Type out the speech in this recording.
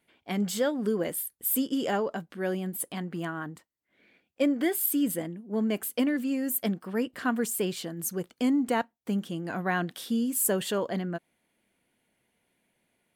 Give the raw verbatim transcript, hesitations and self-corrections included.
and Jill Lewis, C E O of Brilliance and Beyond. In this season, we'll mix interviews and great conversations with in-depth thinking around key social and emotional